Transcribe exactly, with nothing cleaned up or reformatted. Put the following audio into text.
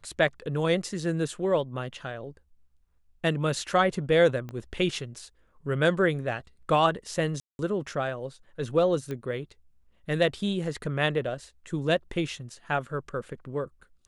Expect annoyances in this world, my child, and must try to bear them with patience, remembering that God sends little trials as well as the great, and that He has commanded us to let patience have her perfect work.